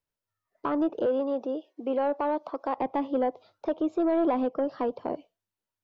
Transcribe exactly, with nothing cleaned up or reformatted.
পানীত এৰি নিদি বিলৰ পাৰত থকা এটা শিলত ঠেকিচি মাৰি লাহেকৈ খাই থয়।